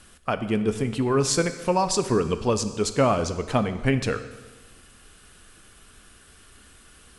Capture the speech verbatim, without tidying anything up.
I begin to think you are a cynic philosopher in the pleasant disguise of a cunning painter.